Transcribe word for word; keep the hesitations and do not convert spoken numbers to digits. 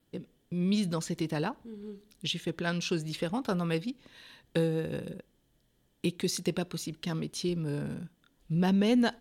mise dans cet état-là. Mmh. J'ai fait plein de choses différentes hein, dans ma vie. Euh, et que ce n'était pas possible qu'un métier me, m'amène